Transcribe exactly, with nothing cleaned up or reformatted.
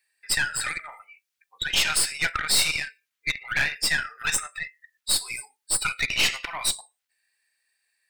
Ця зруйновані у той час, як Росія відмовляється визнати свою стратегічну поразку.